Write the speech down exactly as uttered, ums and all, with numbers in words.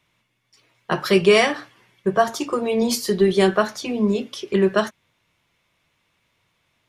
Après-guerre, le Parti communiste devient parti unique et le Parti